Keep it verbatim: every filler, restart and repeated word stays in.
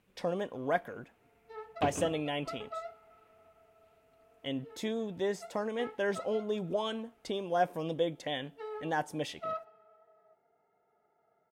tournament record by sending nine teams. And to this tournament, there's only one team left from the Big Ten, and that's Michigan.